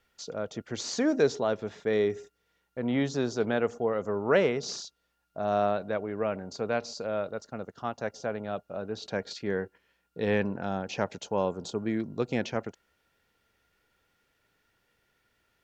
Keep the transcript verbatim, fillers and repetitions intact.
uh, to pursue this life of faith and uses a metaphor of a race uh, that we run. And so that's uh, that's kind of the context setting up uh, this text here in uh, chapter twelve. And so we'll be looking at chapter twelve.